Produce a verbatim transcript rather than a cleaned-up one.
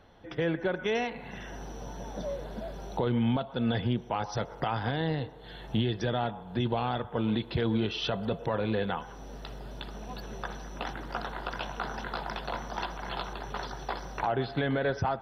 खेल करके कोई मत नहीं पा सकता है, ये जरा दीवार पर लिखे हुए शब्द पढ़ लेना। और इसलिए मेरे साथ